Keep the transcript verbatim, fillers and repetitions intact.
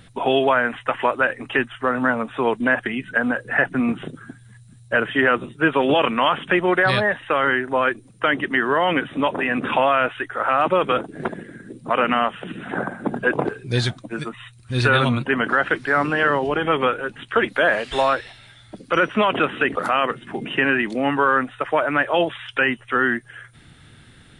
the hallway and stuff like that, and kids running around in soiled nappies, and that happens at a few houses. There's a lot of nice people down yeah. there, so, like, don't get me wrong, it's not the entire Secret Harbour, but I don't know if it, there's a, there's a there's certain an demographic down there or whatever, but it's pretty bad, like... But it's not just Secret Harbour, it's Port Kennedy, Warnbro and stuff like that, and they all speed through